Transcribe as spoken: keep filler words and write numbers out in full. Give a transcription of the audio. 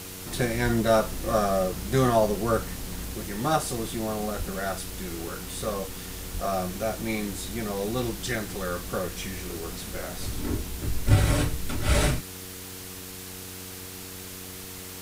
to end up uh, doing all the work with your muscles, you want to let the rasp do the work. So um, that means, you know, a little gentler approach usually works best.